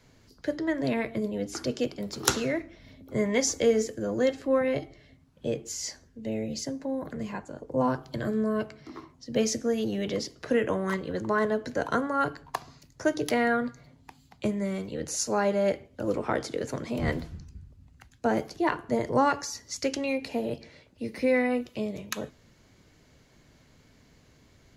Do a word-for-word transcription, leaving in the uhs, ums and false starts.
Put them in there, and then you would stick it into here. And then this is the lid for it. It's very simple, and they have the lock and unlock. So basically, you would just put it on. You would line up the unlock, click it down, and then you would slide it. A little hard to do with one hand. But yeah, then it locks, stick into your K, your Keurig, and it works.